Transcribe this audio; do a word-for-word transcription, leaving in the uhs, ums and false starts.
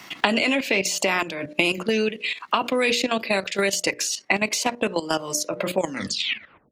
An interface standard may include operational characteristics and acceptable levels of performance.